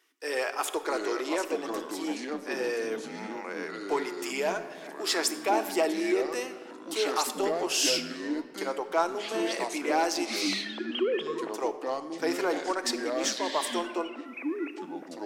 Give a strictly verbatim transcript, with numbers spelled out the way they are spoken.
Ε, αυτοκρατορία, ε, βενετική ε, ε, πολιτεία, ουσιαστικά διαλύεται και αυτό πως και να το κάνουμε επηρεάζει τον τρόπο. Θα ήθελα λοιπόν να ξεκινήσουμε από αυτόν τον